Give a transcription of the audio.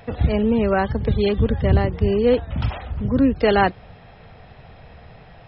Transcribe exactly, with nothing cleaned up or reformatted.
ilmihii waa ka bixiyay guri kala geeyay guri kala